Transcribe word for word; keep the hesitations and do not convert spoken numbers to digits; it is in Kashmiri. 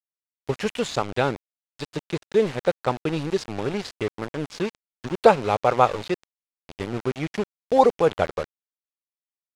بہٕ چھس سمجھان ز ژٕ کتھ کٔنۍ ہیککھ کمپنی ہٕنٛدس مٲلی سٹیٹمنٹن سۭتۍ یوٗتاہ لاپرواہ ٲسِتھ ییٚمہ ؤرۍ یہ چھ پوٗرٕ پٲٹھۍ گڑبڑ۔